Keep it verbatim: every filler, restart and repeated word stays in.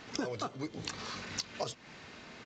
I went to, we, I was,